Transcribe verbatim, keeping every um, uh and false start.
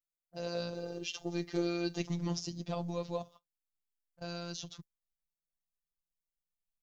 Euh, je trouvais que techniquement c'était hyper beau à voir. Euh, surtout,